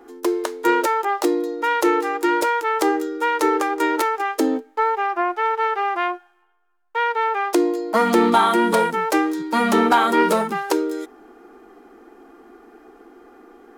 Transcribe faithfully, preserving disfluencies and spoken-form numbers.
Un mambo, un mambo.